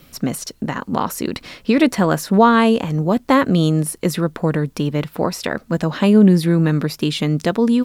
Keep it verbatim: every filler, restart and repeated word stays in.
dismissed that lawsuit. Here to tell us why and what that means is reporter David Forster with Ohio Newsroom member station W